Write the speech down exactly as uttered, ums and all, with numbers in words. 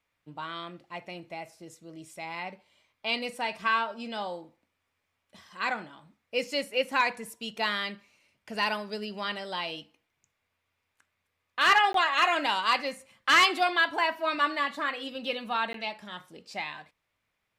bombed. I think that's just really sad. And it's like how, you know, I don't know. It's just, it's hard to speak on because I don't really want to like, I don't want, I don't know. I just, I enjoy my platform. I'm not trying to even get involved in that conflict, child.